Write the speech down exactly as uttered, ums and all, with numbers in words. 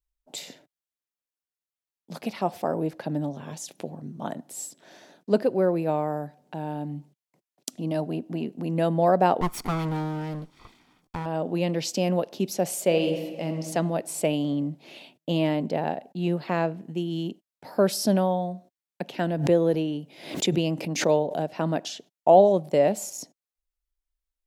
Look at how far we've come in the last four months. Look at where we are. Um, you know, we, we, we know more about what's going on. Uh, we understand what keeps us safe and somewhat sane. And uh, you have the personal accountability to be in control of how much all of this